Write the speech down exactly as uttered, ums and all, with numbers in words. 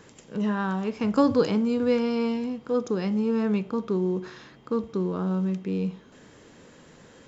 ya you can go to anywhere go to anywhere may go to go to uh maybe